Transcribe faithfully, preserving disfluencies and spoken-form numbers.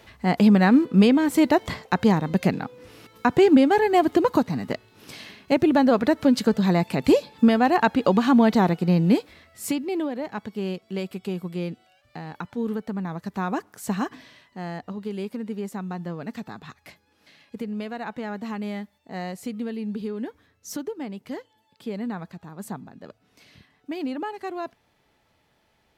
එහෙමනම් මේ මාසයටත් අපි ආරම්භ කරනවා. අපේ මෙවර නැවතුම කොතැනද? ඒ පිළිබඳව ඔබටත් පුංචි කුතුහලයක් ඇති. මෙවර අපි ඔබ හමුවට අරගෙන එන්නේ සිඩ්නි නුවර අපගේ ලේඛකයෙකුගේ අපූර්වතම නවකතාවක් සහ ඔහුගේ ලේඛන දිවිය සම්බන්ධව වන කතාබහක්. ඉතින් මෙවර අපේ අවධානය සිඩ්නි වලින් බිහි වුණු සුදු මැණික කියන නවකතාව සම්බන්ධව. මේ නිර්මාණකරුවා